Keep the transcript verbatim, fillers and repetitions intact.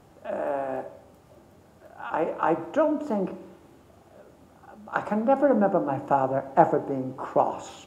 uh, I, I don't think, I can never remember my father ever being cross.